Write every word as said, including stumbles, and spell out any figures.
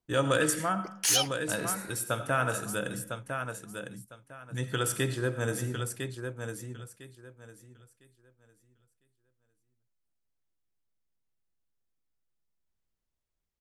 يلا اسمع. يلا اسمع. است- استمتعنا است- صدقني. استمتعنا صدقني. استمتعنا نيكولاس صدقني. كيدج ده ابن لذينه. نيكولاس كيدج ده ابن لذينه. نيكولاس كيدج ده ابن لذينه. نيكولاس كيدج ده ابن لذينه.